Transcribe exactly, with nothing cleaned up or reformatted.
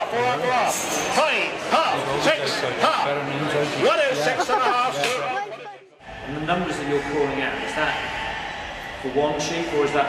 Four, four, five, half, six, half, one oh six and a half. And the numbers that you're calling out, is that for one sheep or is that